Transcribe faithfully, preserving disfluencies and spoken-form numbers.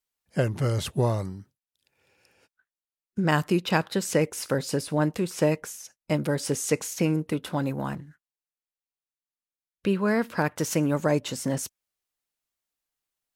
and verse one. Matthew chapter six, verses one through six, and verses sixteen through twenty-one. Beware of practicing your righteousness